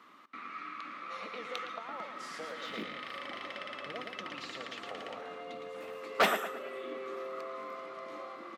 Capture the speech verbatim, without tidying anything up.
is about searching. What do we search for, do you think?